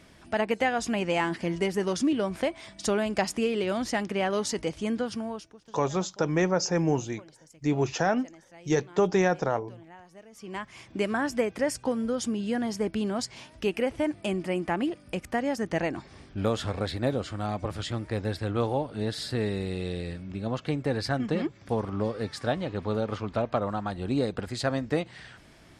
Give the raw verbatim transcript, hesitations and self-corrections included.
Para que te hagas una idea, Ángel, desde dos mil once, solo en Castilla y León se han creado setecientos nuevos puestos... Coses també va ser músic, dibuixant i actor teatral. De resina de más de tres coma dos millones de pinos que crecen en treinta mil hectáreas de terreno. Los resineros, una profesión que desde luego es, eh, digamos que interesante, uh-huh, por lo extraña que puede resultar para una mayoría, y precisamente